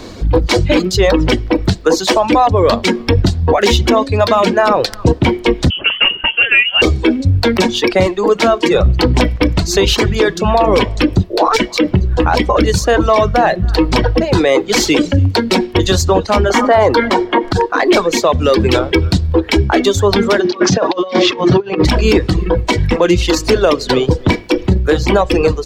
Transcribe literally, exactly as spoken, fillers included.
Hey Tim, this is from Barbara. What is she talking about now? She can't do without you. Say she'll be here tomorrow. What? I thought you said all that. Hey man, you see, you just don't understand. I never stopped loving her. I just wasn't ready to accept what love she was willing to give. But if she still loves me, there's nothing in the